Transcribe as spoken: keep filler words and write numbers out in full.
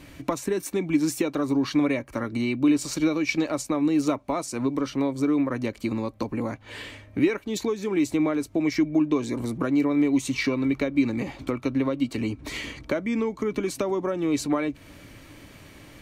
В непосредственной близости от разрушенного реактора, где и были сосредоточены основные запасы выброшенного взрывом радиоактивного топлива. Верхний слой земли снимали с помощью бульдозеров с бронированными усеченными кабинами, только для водителей. Кабины укрыты листовой броней с маленьким...